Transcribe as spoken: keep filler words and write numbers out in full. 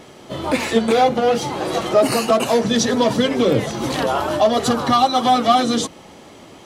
in Meerbusch, dass man das auch nicht immer findet. Aber zum Karneval weiß ich